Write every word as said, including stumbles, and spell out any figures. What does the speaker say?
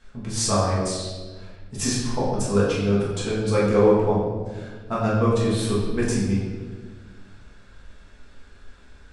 And besides, it is proper to let you know the terms I go upon, and their motives for permitting me